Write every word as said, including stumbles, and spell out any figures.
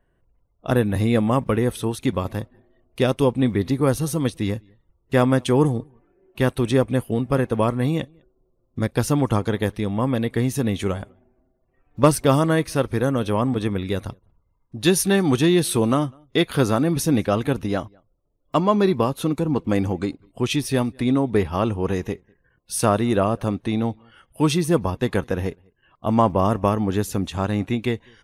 ارے نہیں اماں، بڑے افسوس کی بات ہے. کیا تو اپنی بیٹی کو ایسا سمجھتی ہے؟ کیا میں چور ہوں؟ کیا تجھے اپنے خون پر اعتبار نہیں ہے؟ میں قسم اٹھا کر کہتی ہوں اماں، میں نے کہیں سے نہیں چرایا. بس کہا نہ ایک سر پھرا نوجوان مجھے مل گیا تھا جس نے مجھے یہ سونا ایک خزانے میں سے نکال کر دیا. اماں میری بات سن کر مطمئن ہو گئی. خوشی سے ہم تینوں بے حال ہو رہے تھے. ساری رات ہم تینوں خوشی سے باتیں کرتے رہے. اماں بار بار مجھے سمجھا رہی تھیں کہ